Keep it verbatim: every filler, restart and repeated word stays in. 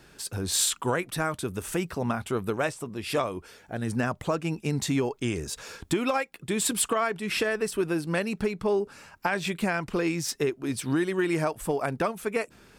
has scraped out of the fecal matter of the rest of the show and is now plugging into your ears. Do like, do subscribe, do share this with as many people as you can, please. It, it's really, really helpful. And don't forget